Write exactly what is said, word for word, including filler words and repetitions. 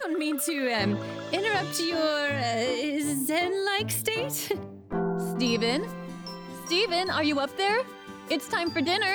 don't mean to um, interrupt your uh, zen-like state. Steven? Steven, are you up there? It's time for dinner.